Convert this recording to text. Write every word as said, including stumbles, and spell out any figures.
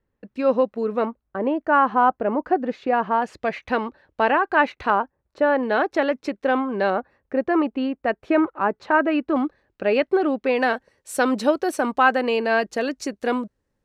मृत्योः पूर्वम् अनेकाः प्रमुखदृश्याः स्पष्टं पराकाष्ठा च न चलच्चित्रं न कृतमिति तथ्यम् आच्छादयितुं प्रयत्नरूपेण सम्झौतसम्पादनेन चलच्चित्रं